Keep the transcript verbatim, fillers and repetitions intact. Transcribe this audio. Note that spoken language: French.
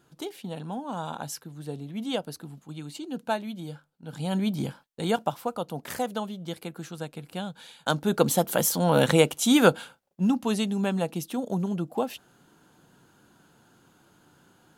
finalement à, à ce que vous allez lui dire, parce que vous pourriez aussi ne pas lui dire, ne rien lui dire. D'ailleurs, parfois, quand on crève d'envie de dire quelque chose à quelqu'un, un peu comme ça, de façon euh, réactive, nous poser nous-mêmes la question, au nom de quoi ?